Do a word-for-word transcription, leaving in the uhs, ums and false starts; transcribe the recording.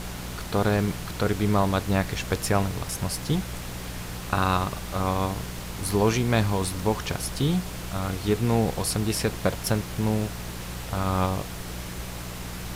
ktoré, ktorý by mal mať nejaké špeciálne vlastnosti a uh, zložíme ho z dvoch častí. Uh, jednu osemdesiat percent uh,